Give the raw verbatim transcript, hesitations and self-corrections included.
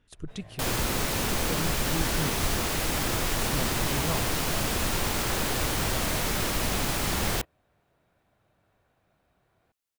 It's particularly